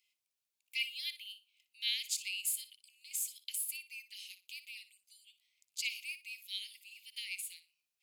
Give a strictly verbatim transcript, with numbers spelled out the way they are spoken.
ਕਈਆਂ ਨੇ ਮੈਚ ਲਈ ਸੰਨ ਉੱਨੀ ਸੌ ਅੱਸੀ ਦੇ ਦਹਾਕੇ ਦੇ ਅਨੁਕੂਲ ਚਿਹਰੇ ਦੇ ਵਾਲ ਵੀ ਵਧਾਏ ਸਨ।